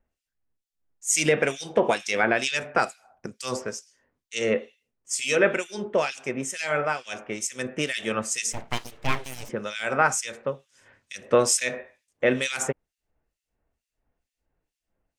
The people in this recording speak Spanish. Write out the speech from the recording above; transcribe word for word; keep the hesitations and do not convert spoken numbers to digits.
Si le pregunto cuál lleva la libertad. Entonces, eh, si yo le pregunto al que dice la verdad o al que dice mentira, yo no sé si está diciendo la verdad, ¿cierto? Entonces, él me va a